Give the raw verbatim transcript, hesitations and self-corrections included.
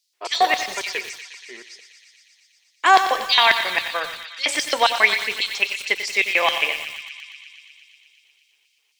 Television series. Oh, now I remember. This is the one where you could get tickets to the studio audience.